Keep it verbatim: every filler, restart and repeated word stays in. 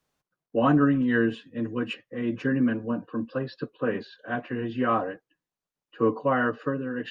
Wandering years in which a journeyman went from place to place after his yacht to acquire further experience.